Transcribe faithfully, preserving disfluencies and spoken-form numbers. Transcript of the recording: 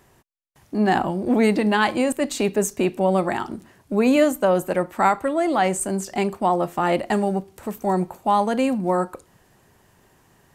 No, we do not use the cheapest people around. We use those that are properly licensed and qualified and will perform quality work.